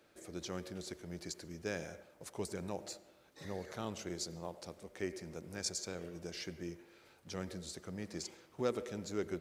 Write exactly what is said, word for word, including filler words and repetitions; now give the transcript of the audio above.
For the joint industry communities to be there, of course they're not in all countries and not advocating that necessarily there should be joint industry committees. Whoever can do a good